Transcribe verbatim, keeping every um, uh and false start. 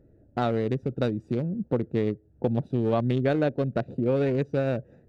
a ver esa tradición, porque como su amiga la contagió de esa